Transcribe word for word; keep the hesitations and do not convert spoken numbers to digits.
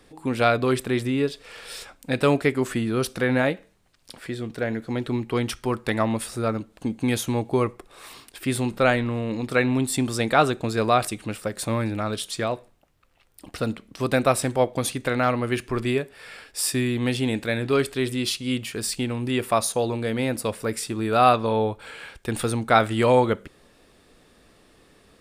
com já dois, três dias. Então o que é que eu fiz? Hoje treinei, fiz um treino, também estou em desporto, tenho alguma facilidade, conheço o meu corpo. Fiz um treino, um treino muito simples em casa, com os elásticos, mas flexões, nada especial. Portanto, vou tentar sempre conseguir treinar uma vez por dia. Se, imaginem, treino dois, três dias seguidos, a seguir um dia faço só alongamentos, ou flexibilidade, ou tento fazer um bocado de yoga.